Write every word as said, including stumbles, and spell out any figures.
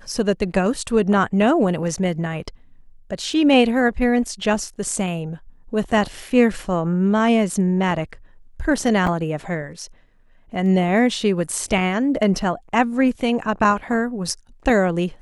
so that the ghost would not know when it was midnight, but she made her appearance just the same, with that fearful, miasmatic personality of hers, and there she would stand until everything about her was thoroughly